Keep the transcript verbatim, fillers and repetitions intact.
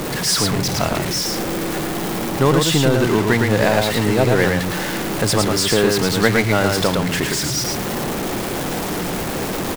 swings past. Nor does she know that it will bring her out in the other end as one of Australia's most recognised dominatrixes.